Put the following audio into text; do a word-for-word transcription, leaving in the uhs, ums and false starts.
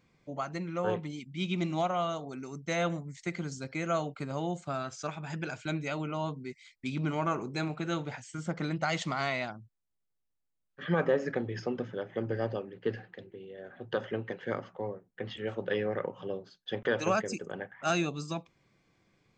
وبعدين اللي هو بي... بيجي من ورا واللي قدام وبيفتكر الذاكرة وكده هو. فالصراحة بحب الأفلام دي أوي، اللي هو بي... بيجيب من ورا لقدام وكده وبيحسسك اللي أنت عايش معاه يعني. أحمد عز كان بيصنف الأفلام بتاعته قبل كده، كان بيحط أفلام كان فيها أفكار، ما كانش بياخد أي ورق وخلاص، عشان كده الأفلام كانت دلوقتي بتبقى ناجحة. أيوه بالظبط.